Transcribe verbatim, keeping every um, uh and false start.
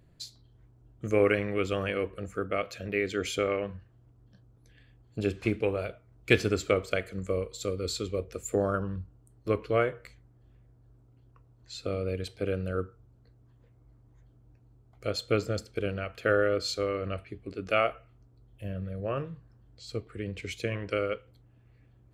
voting was only open for about ten days or so. And just people that get to this website can vote. So this is what the form looked like. So they just put in their best business to put in Aptera. So enough people did that and they won. So pretty interesting that